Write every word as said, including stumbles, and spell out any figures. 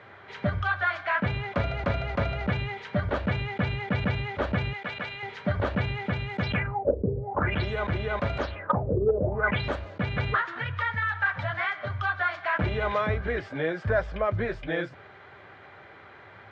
My business, that's my business.